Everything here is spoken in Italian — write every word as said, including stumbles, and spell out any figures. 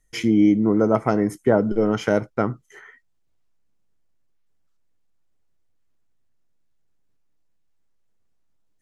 nulla da fare in spiaggia una certa.